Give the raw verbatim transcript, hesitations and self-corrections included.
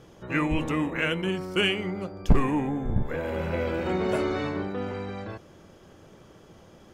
You'll do anything to win.